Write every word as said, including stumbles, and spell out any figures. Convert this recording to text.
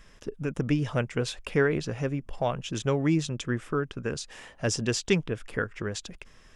that the bee huntress carries a heavy paunch, there's no reason to refer to this as a distinctive characteristic.